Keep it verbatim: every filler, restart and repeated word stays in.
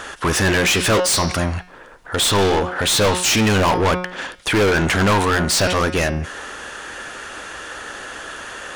Within her she felt something. Her soul, herself, she knew not what, thrill and turn over and settle again.